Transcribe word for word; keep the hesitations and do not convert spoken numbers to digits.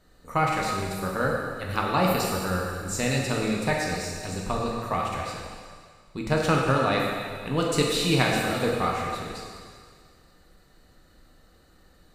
cross-dressing means for her, and how life is for her in San Antonio, Texas as a public cross-dresser. We touch on her life and what tips she has for other cross-dressers.